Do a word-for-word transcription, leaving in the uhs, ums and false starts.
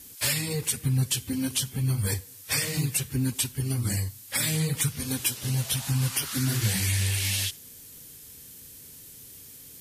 Hey, tripping, a tripping, a tripping away. Hey, tripping, a tripping away. Hey, tripping, a tripping, a tripping, a tripping away.